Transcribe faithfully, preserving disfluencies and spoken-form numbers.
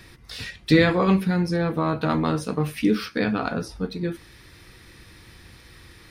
Der Röhrenfernseher war damals aber viel schwerer als heutige.